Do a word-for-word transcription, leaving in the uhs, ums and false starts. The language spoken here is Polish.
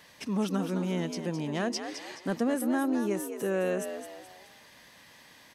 Można wymieniać i wymieniać. Natomiast z nami jest